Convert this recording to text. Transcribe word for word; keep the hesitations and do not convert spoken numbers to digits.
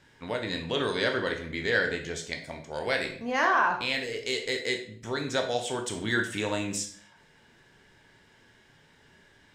wedding, and literally everybody can be there. They just can't come to our wedding. Yeah. And it, it, it brings up all sorts of weird feelings.